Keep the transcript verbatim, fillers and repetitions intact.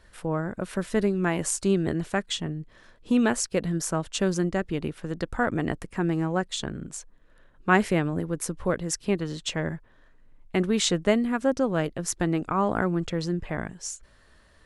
For, of forfeiting my esteem and affection, he must get himself chosen deputy for the department at the coming elections. My family would support his candidature, and we should then have the delight of spending all our winters in Paris.